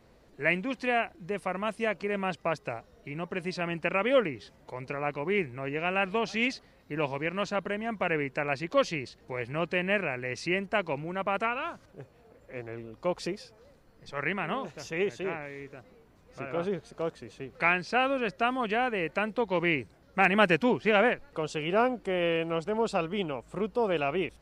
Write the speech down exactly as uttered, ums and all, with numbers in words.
La industria de farmacia quiere más pasta y no precisamente raviolis. Contra la COVID no llegan las dosis y los gobiernos apremian para evitar la psicosis. Pues no tenerla le sienta como una patada. En el coxis. Eso rima, ¿no? Sí, sí. Psicosis, coxis, sí. Cansados estamos ya de tanto COVID. Va, anímate tú, sigue a ver. Conseguirán que nos demos al vino, fruto de la vid.